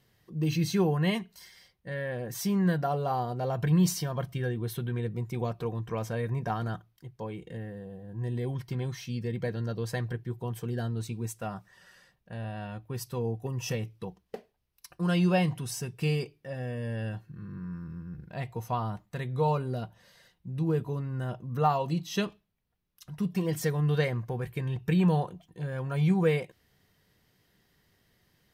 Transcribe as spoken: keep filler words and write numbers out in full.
decisione eh, sin dalla, dalla primissima partita di questo duemilaventiquattro contro la Salernitana, e poi eh, nelle ultime uscite, ripeto, è andato sempre più consolidandosi questa, eh, questo concetto. Una Juventus che eh, mh, ecco, fa tre gol, due con Vlahovic, tutti nel secondo tempo, perché nel primo eh, una Juve